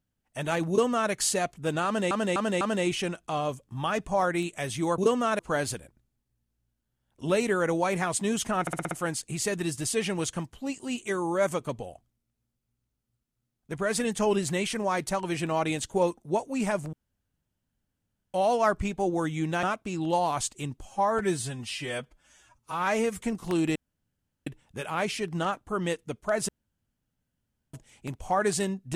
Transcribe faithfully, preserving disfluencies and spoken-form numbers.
And I will not accept the nomina- nomina- nomination of my party as your will not president. Later, at a White House news conference, he said that his decision was completely irrevocable. The president told his nationwide television audience, quote, what we have, all our people were united, not be lost in partisanship. I have concluded that I should not permit the president in partisan